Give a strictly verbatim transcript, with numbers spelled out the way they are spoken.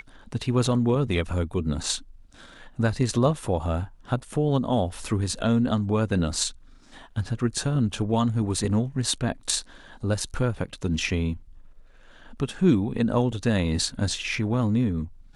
that he was unworthy of her goodness, that his love for her had fallen off through his own unworthiness, and had returned to one who was in all respects less perfect than she, but who, in old days, as she well knew,